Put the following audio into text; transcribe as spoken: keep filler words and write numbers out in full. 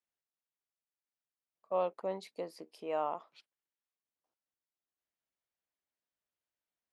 Korkunç gözüküyor.